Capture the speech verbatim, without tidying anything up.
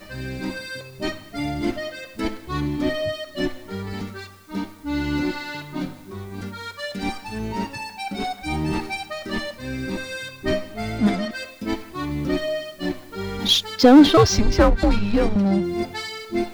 怎么说形象不一样呢？